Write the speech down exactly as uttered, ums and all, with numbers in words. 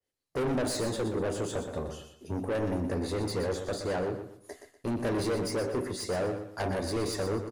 Té inversions en diversos sectors, incloent-hi intel·ligència aeroespacial, intel·ligència artificial, energia i salut